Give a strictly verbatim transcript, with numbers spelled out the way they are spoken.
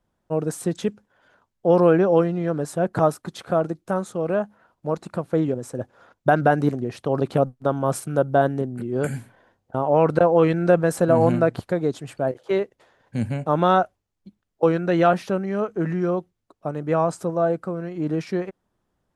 orada seçip o rolü oynuyor mesela. Kaskı çıkardıktan sonra Morty kafayı yiyor mesela. Ben ben değilim diyor. İşte oradaki adam aslında bendim diyor. Ya orada oyunda Hı mesela on hı. dakika geçmiş belki Hı hı. ama oyunda yaşlanıyor, ölüyor. Hani bir hastalığa yakalanıyor, iyileşiyor.